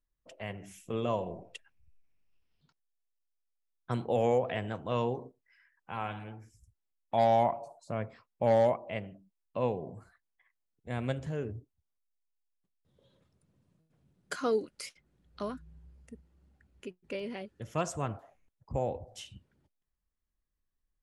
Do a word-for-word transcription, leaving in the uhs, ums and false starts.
and float. Um, or and um, o, um, or sorry, or and o. Uh, Minh Thư. Coat. Oh, cái, cái, cái the first one, coat.